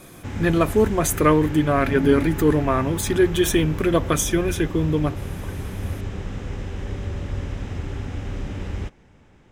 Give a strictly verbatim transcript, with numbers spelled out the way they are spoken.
Nella forma straordinaria del rito romano si legge sempre la Passione secondo Matteo.